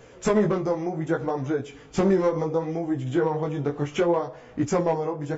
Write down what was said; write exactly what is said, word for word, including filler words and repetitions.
Co mi będą mówić, jak mam żyć? Co mi będą mówić, gdzie mam chodzić do kościoła i co mam robić,